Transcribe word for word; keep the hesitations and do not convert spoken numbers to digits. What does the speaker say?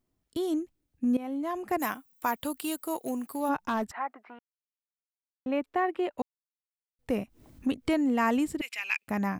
ᱤᱧ ᱧᱮᱞᱧᱟᱢ ᱠᱟᱱᱟ ᱯᱟᱴᱷᱚᱠᱤᱭᱟᱹ ᱠᱚ ᱩᱱᱠᱩᱣᱟᱜ ᱟᱡᱷᱟᱴ ᱡᱤᱭᱚᱱ ᱞᱮᱛᱟᱲ ᱜᱮ ᱚᱞ ᱛᱮ ᱢᱤᱫᱴᱟᱝ ᱞᱟᱹᱞᱤᱥ ᱨᱮ ᱪᱟᱞᱟᱜ ᱠᱟᱱᱟ ᱾